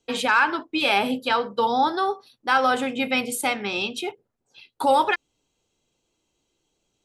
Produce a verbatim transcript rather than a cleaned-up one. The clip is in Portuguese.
já no Pierre, que é o dono da loja onde vende semente, compra